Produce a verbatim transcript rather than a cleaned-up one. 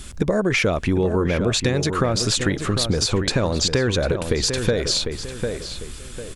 The barber shop, you will remember, stands across the street from Smith's Hotel and stares at it face to face.